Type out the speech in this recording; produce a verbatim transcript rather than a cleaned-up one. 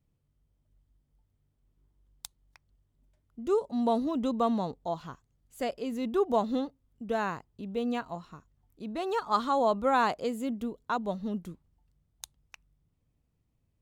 Du mbɔho du bɔmɔ ɔha. Sɛ ezi du bɔho du a, ibenya ɔha. Ibenya ɔha wɔ bra a ezi du abɔho du.